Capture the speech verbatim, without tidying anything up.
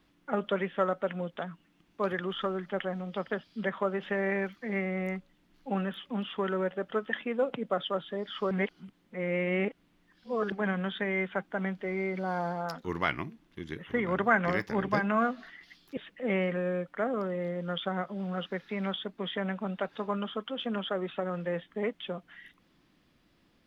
autorizó la permuta por el uso del terreno. Entonces dejó de ser eh, un, un suelo verde protegido y pasó a ser suelo, eh, bueno, no sé exactamente la... Urbano. Sí, sí, sí urbano. Urbano. El, claro, eh, nos ha, unos vecinos se pusieron en contacto con nosotros y nos avisaron de este hecho.